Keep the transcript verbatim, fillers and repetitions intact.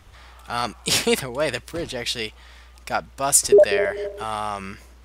Um, either way, the bridge actually got busted there. Um,